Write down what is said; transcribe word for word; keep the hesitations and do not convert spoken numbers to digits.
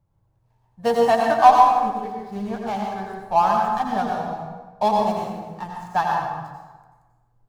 The center also features junior anchors Barnes and Noble, Old Navy, and Stuyvesant.